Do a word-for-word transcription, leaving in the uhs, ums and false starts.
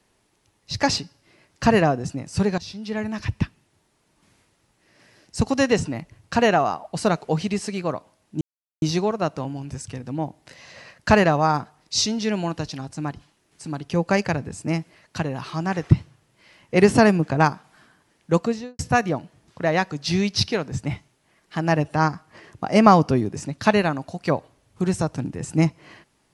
しかし彼らはですね、それが信じられなかった。そこでですね、彼らはおそらくお昼過ぎ頃、にじ頃だと思うんですけれども、彼らは信じる者たちの集まり、つまり教会からですね、彼ら離れてエルサレムからろくじゅうスタディオン、これは約じゅういちキロですね、離れたエマオというですね、彼らの故郷、ふるさとにですね、